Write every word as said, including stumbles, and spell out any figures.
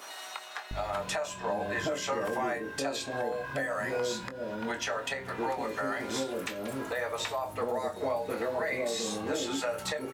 uh, test roll. These are certified test roll bearings, which are tapered roller bearings. They have a stop to rock weld at a race. This is a tip